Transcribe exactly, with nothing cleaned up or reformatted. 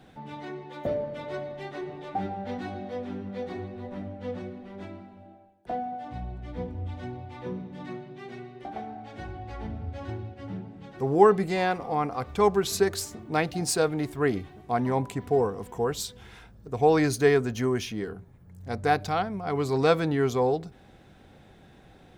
The war began on October sixth, nineteen seventy-three, on Yom Kippur, of course, the holiest day of the Jewish year. At that time, I was eleven years old.